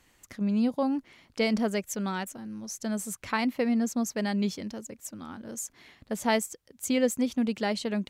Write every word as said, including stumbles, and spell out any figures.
Diskriminierung, der intersektional sein muss. Denn es ist kein Feminismus, wenn er nicht intersektional ist. Das heißt, Ziel ist nicht nur die Gleichstellung